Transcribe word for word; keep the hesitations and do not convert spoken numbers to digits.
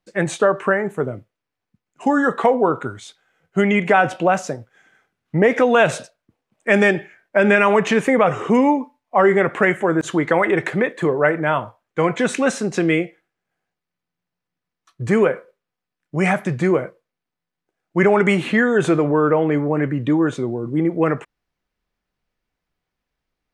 and start praying for them. Who are your coworkers who need God's blessing? Make a list. And then, and then I want you to think about who are you going to pray for this week? I want you to commit to it right now. Don't just listen to me. Do it. We have to do it. We don't want to be hearers of the word only. We want to be doers of the word. We want to